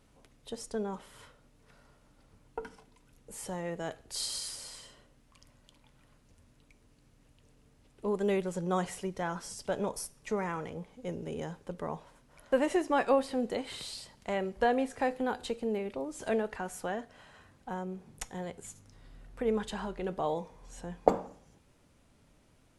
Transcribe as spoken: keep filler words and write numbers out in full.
just enough so that all the noodles are nicely doused but not drowning in the, uh, the broth. So this is my autumn dish, um, Burmese coconut chicken noodles, ono kalswe, um, and it's pretty much a hug in a bowl. So.